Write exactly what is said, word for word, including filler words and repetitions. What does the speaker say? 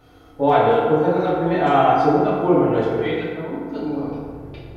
Olha, eu tô fazendo a prime a segunda curva, nós fez, já tá voltando logo.